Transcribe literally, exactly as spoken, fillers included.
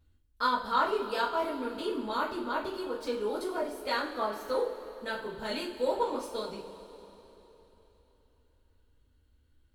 ఆ భార్య వ్యాపారం నుండి మాటిమాటికి వచ్చే రోజువారీ స్పామ్ కాల్స్తో నాకు భలే కోపమొస్తోంది.